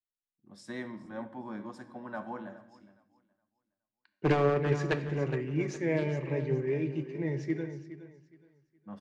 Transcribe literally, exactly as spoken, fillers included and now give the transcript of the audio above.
No sé, me da un poco de cosa, es como una bola, sí. Pero necesitas que te lo revise, rayo X, ¿qué necesitas? No